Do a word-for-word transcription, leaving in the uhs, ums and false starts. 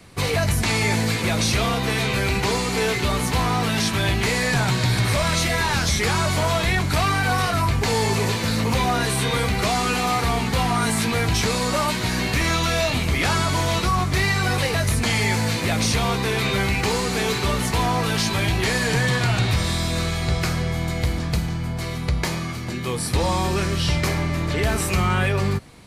Як сніг, якщо ти ним бути, дозволиш мені. Хочеш, я твоїм кольором буду, восьмим кольором, восьмим чудом. Білим я буду, білим як сніг, якщо ти ним бути, дозволиш мені. Дозволиш, я знаю.